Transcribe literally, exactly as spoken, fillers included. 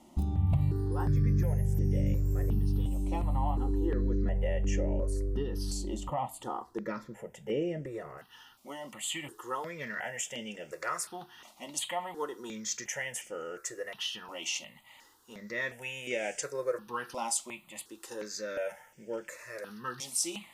Glad you could join us today. My name is Daniel Kavanaugh, and I'm here with my dad, Charles. This is Crosstalk, the gospel for today and beyond. We're in pursuit of growing in our understanding of the gospel and discovering what it means to transfer to the next generation. And Dad, we uh, took a little bit of break last week just because uh, work had an emergency.